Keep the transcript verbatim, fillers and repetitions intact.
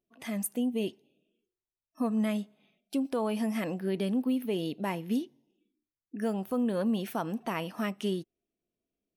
Times tiếng Việt. Hôm nay, chúng tôi hân hạnh gửi đến quý vị bài viết Gần phân nửa mỹ phẩm tại Hoa Kỳ.